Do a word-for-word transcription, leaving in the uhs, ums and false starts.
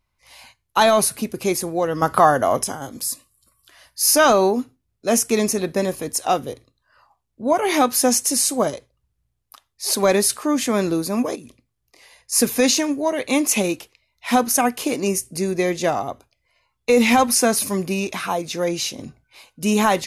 I also keep a case of water in my car at all times. So let's get into the benefits of it. Water helps us to sweat. Sweat is crucial in losing weight. Sufficient water intake helps our kidneys do their job. It helps us from dehydration. Dehydration